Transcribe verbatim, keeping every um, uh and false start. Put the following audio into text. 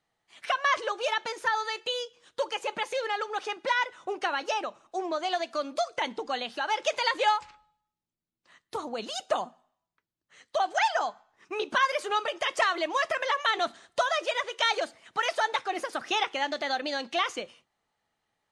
Jamás lo hubiera pensado de ti. Tú que siempre has sido un alumno ejemplar, un caballero, un modelo de conducta en tu colegio. A ver, ¿quién te las dio? ¡Tu abuelito! ¡Tu abuelo! Mi padre es un hombre intachable. Muéstrame las manos, todas llenas de callos. Por eso andas con esas ojeras quedándote dormido en clase.